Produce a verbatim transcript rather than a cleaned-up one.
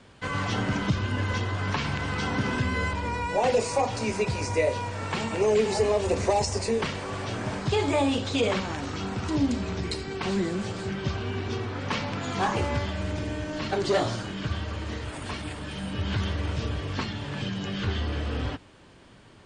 Why the fuck do you think he's dead? You know he was in love with a prostitute? Give Daddy a kid. Hmm. Oh, really? Hi. I'm Jill.